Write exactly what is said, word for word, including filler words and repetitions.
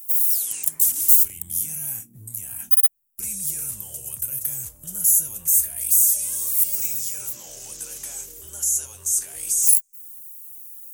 Премьера дня. Премьера нового трека на Seven Skies. Премьера нового трека на Seven Skies.